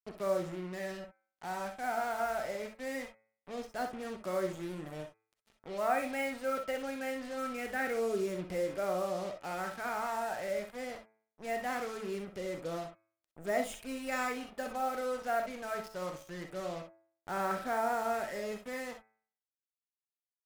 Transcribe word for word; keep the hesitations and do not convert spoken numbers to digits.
Koziny, aha, echy, ostatnią kozinę. Oj mężu, ty mój mężu, nie daruj im tego, aha, echy, nie daruj im tego. Weź kija ich do boru, zawinąć starszego, aha, echy,